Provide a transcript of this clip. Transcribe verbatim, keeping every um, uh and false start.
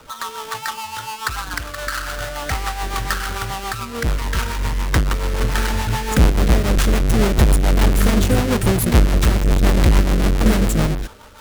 Central